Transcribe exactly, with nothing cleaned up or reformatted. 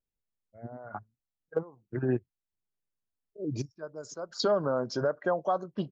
Ah, eu vi. Diz que é decepcionante, né? Porque é um quadro